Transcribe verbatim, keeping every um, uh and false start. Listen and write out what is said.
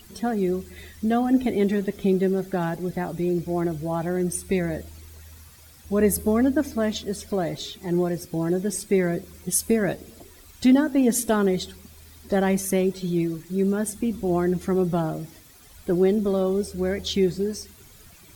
I tell you, no one can enter the kingdom of God without being born of water and Spirit. What is born of the flesh is flesh, and what is born of the Spirit is spirit. Do not be astonished that I say to you, you must be born from above. The wind blows where it chooses,